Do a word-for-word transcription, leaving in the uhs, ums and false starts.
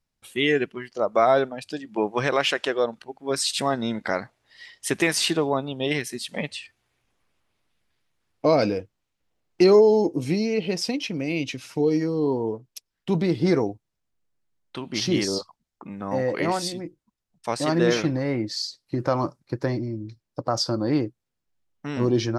feira, depois do trabalho, mas tô de boa. Vou relaxar aqui agora um pouco, vou assistir um anime, cara. Você tem assistido algum anime aí recentemente? Olha, eu vi recentemente, foi o To Be Hero To Be Hero? X. Não É, é um conheci. anime, é Faço um anime ideia. chinês que tá, no- que tem, tá passando aí, no Hum, original.